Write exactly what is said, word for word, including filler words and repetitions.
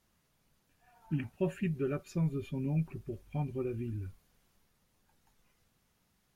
Il profite de l'absence de son oncle pour prendre la ville.